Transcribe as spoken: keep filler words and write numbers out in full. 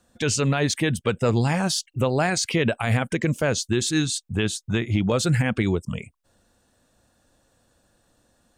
to some nice kids, but the last the last kid, I have to confess, this is this the, he wasn't happy with me.